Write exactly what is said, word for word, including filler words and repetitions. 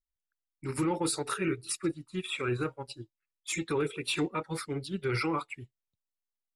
Nous voulons recentrer le dispositif sur les apprentis, suite aux réflexions approfondies de Jean Arthuis.